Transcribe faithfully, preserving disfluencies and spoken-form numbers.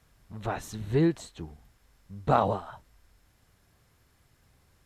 Was willst du, Bauer?